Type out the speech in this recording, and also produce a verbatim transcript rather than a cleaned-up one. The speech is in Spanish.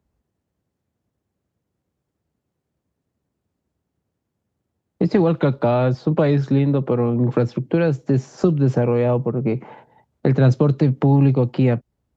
Es igual que acá, es un país lindo, pero en infraestructura es subdesarrollado porque el transporte público aquí